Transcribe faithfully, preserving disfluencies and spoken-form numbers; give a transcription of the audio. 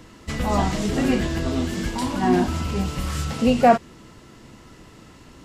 Oh, itu gitu. Nah, oke. Jika